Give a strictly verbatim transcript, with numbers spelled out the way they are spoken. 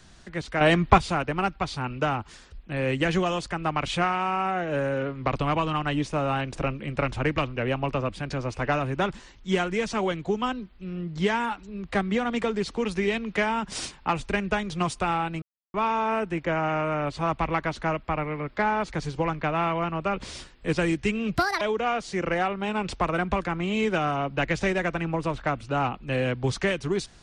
que és que hem passat, hem anat passant de... Eh, hi ha jugadors que han de marxar, eh, Bartomeu va donar una llista d'intransferibles on hi havia moltes absències destacades i tal, i el dia següent Koeman ja canvia una mica el discurs dient que als trenta anys no està ningú acabat i que s'ha de parlar cas per cas, que si es volen quedar bueno, tal. És a dir, tinc per veure si realment ens perdrem pel camí d'aquesta idea que tenim molts als caps de eh, Busquets, Luis